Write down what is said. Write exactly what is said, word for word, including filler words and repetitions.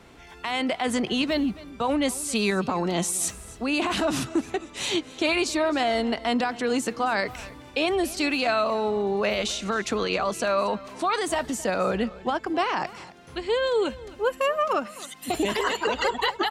And as an even bonus-ier bonus, we have Katie Sherman and Doctor Lisa Clark in the studio-ish, virtually also, for this episode. Welcome back. Woohoo! Woohoo!